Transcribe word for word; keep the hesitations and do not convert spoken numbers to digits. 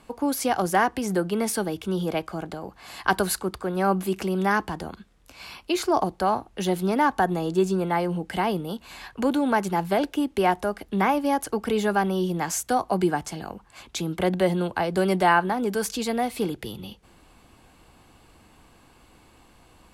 pokúsia o zápis do Guinnessovej knihy rekordov, a to v skutku neobvyklým nápadom. Išlo o to, že v nenápadnej dedine na juhu krajiny budú mať na Veľký piatok najviac ukrižovaných na sto obyvateľov, čím predbehnú aj donedávna nedostižené Filipíny.